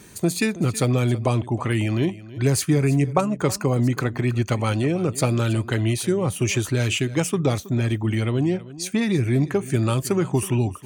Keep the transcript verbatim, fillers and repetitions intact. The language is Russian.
Национальный банк Украины для сферы небанковского микрокредитования Национальную комиссию, осуществляющую государственное регулирование в сфере рынков финансовых услуг.